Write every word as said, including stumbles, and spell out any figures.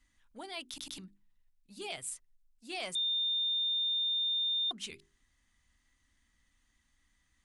When I kick him, yes, yes. Object.